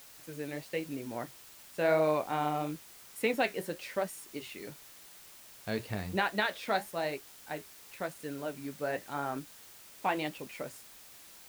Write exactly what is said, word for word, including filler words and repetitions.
this is interstate anymore. So um, seems like it's a trust issue. Okay. Not not trust like I trust and love you, but um, financial trust